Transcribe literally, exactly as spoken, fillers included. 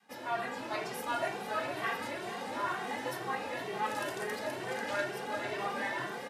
However, if you'd like to smell it, you don't even have to. Um, at this point, you're going to be on the winners of the regardless of whether you want it or not.